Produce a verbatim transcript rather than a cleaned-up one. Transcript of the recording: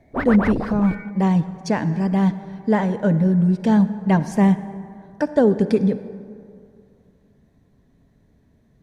Đơn vị kho, đài, trạm radar lại ở nơi núi cao, đảo xa. Các tàu thực hiện nhiệm